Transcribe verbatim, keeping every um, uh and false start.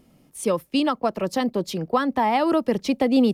fino a quattrocentocinquanta euro per cittadini